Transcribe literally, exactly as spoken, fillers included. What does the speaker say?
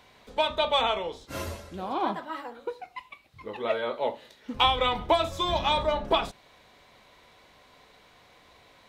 Espantapájaros. No. Espantapájaros. Los gladiadores. Oh. Abran paso, abran paso.